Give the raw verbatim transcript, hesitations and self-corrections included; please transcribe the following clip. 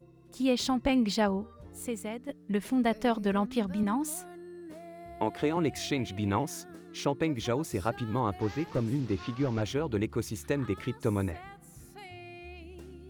Qui est Changpeng Zhao, C Z, le fondateur de l'empire Binance? En créant l'exchange Binance, Changpeng Zhao s'est rapidement imposé comme l'une des figures majeures de l'écosystème des crypto-monnaies.